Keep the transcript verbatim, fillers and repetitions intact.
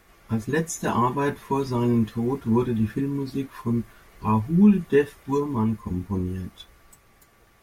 Als letzte Arbeit vor seinem Tod wurde die Filmmusik von Rahul Dev Burman komponiert.